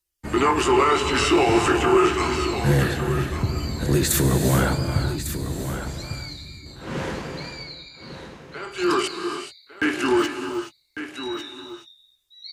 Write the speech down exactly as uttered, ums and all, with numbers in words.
And that was the last you saw of Victor Reznov. Yeah, at least for a while. At least for a while. After yours, after yours, after yours.